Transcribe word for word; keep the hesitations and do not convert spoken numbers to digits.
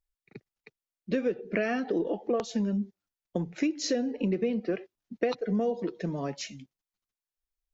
Der wurdt praat oer oplossingen om fytsen yn de winter better mooglik te meitsjen.